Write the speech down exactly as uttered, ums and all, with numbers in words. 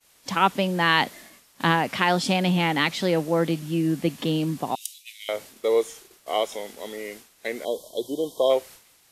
topping that, uh, Kyle Shanahan actually awarded you the game ball. Yeah, that was awesome. I mean, I, I, I didn't thought